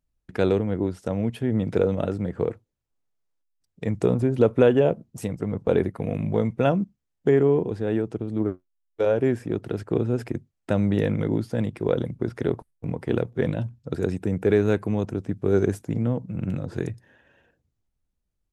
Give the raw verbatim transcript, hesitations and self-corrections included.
El calor me gusta mucho y mientras más mejor. Entonces la playa siempre me parece como un buen plan, pero o sea, hay otros lugares y otras cosas que también me gustan y que valen pues creo como que la pena. O sea, si te interesa como otro tipo de destino, no sé.